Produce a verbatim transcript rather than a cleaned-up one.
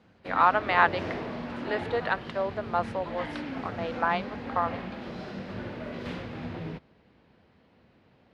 The automatic lifted until the muzzle was on a line with Carling.